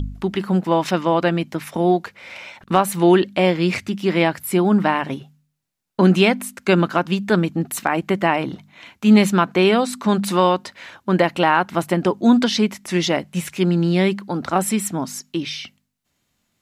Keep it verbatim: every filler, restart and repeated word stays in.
Publikum geworfen worden mit der Frage, was wohl eine richtige Reaktion wäre. Und jetzt gehen wir gerade weiter mit dem zweiten Teil. Ines Matthäus kommt zu Wort und erklärt, was denn der Unterschied zwischen Diskriminierung und Rassismus ist.